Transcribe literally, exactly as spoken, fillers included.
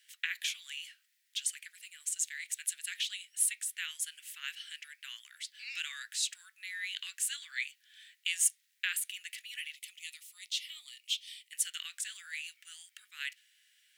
actually, just like everything else, is very expensive. It's actually six thousand five hundred dollars. Mm. But our extraordinary auxiliary is asking the community to come together for a challenge. And so the auxiliary will provide